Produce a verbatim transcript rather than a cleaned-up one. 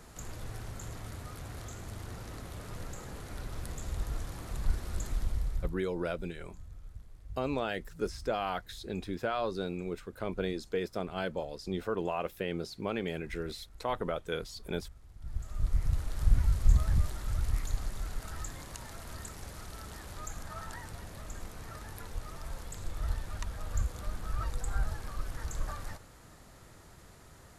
of real revenue. Unlike the stocks in two thousand, which were companies based on eyeballs, and you've heard a lot of famous money managers talk about this, and it's